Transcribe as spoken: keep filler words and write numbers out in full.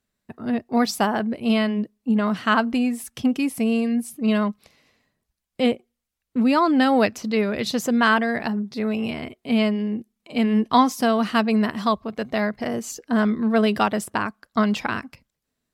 or sub and, you know, have these kinky scenes, you know, it, we all know what to do. It's just a matter of doing it. And, and also having that help with the therapist um, really got us back on track.